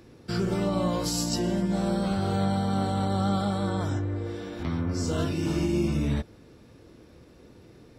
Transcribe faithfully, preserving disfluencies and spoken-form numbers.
Хрустина, зови.